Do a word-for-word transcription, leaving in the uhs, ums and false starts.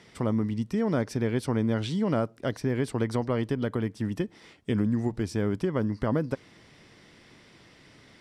sur la mobilité, on a accéléré sur l'énergie, on a accéléré sur l'exemplarité de la collectivité. Et le nouveau P C A E T va nous permettre